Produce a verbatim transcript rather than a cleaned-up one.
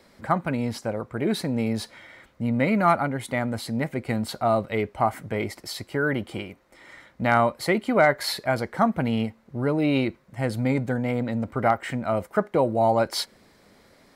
companies that are producing these, you may not understand the significance of a P U F-based security key. Now, S A Q X as a company really has made their name in the production of crypto wallets.